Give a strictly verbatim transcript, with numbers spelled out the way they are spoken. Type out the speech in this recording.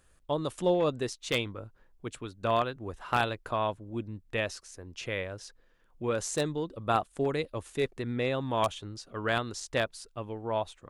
On the floor of this chamber, which was dotted with highly carved wooden desks and chairs, were assembled about forty or fifty male Martians around the steps of a rostrum.